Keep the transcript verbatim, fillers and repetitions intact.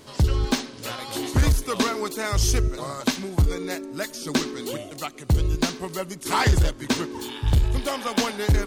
Easter Brentwood town shipping, uh, smoother than that lecture whipping. With the rocket bending and Pirelli tires that be gripping. Sometimes I wonder if